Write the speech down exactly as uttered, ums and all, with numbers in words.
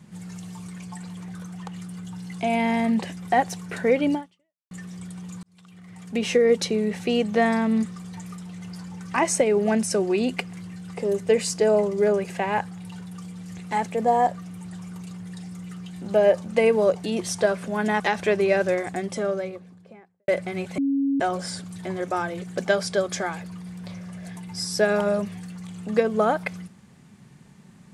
And that's pretty much it. Be sure to feed them, I say once a week, because they're still really fat after that. But they will eat stuff one after the other until they can't fit anything else in their body, but they'll still try. So, good luck.